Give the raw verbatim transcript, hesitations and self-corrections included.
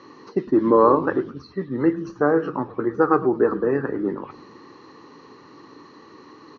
Cette variété maure est issue du métissage entre les Arabo-Berbères et les Noirs.